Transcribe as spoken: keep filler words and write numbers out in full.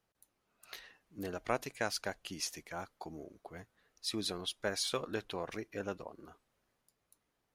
Nella pratica scacchistica, comunque, si usano spesso le torri e la donna.